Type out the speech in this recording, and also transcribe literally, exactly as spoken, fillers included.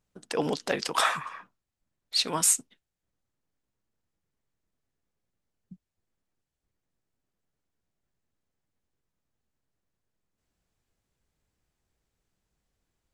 って思ったりとかしますね。